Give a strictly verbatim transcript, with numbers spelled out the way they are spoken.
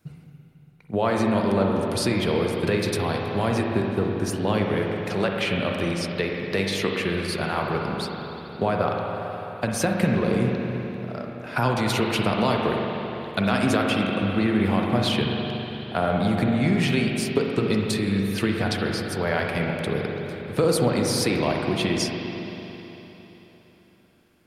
Why is it not the level of the procedure, or is it the data type? Why is it the, the, this library, collection of these data, data structures and algorithms? Why that? And secondly, uh, how do you structure that library? And that is actually a really, really hard question. Um, you can usually split them into three categories. That's the way I came up to it. The first one is C-like, which is